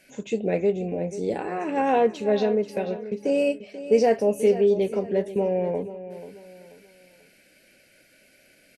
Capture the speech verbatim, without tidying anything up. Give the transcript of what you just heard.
foutu de ma gueule, ils m'ont dit, ah, tu vas jamais te faire recruter. Déjà, ton C V, il est complètement